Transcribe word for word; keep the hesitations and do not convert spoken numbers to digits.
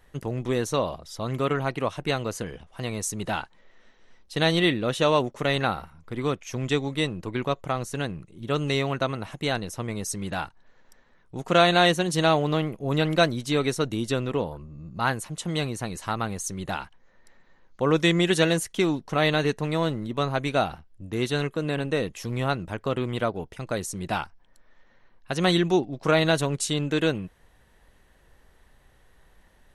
동부에서 선거를 하기로 합의한 것을 환영했습니다. 지난 일 일 러시아와 우크라이나 그리고 중재국인 독일과 프랑스는 이런 내용을 담은 합의안에 서명했습니다. 우크라이나에서는 지난 오 년간 이 지역에서 내전으로 만 삼천 명 이상이 사망했습니다. 볼로디미르 젤렌스키 우크라이나 대통령은 이번 합의가 내전을 끝내는 데 중요한 발걸음이라고 평가했습니다. 하지만 일부 우크라이나 정치인들은